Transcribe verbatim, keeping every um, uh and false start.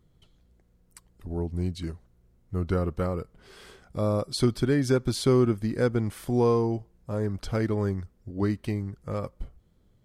The world needs you. No doubt about it. Uh, so today's episode of The Ebb and Flow, I am titling Waking Up.